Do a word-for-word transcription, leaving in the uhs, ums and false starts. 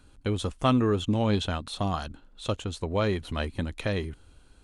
There was a thunderous noise outside, such as the waves make in a cave.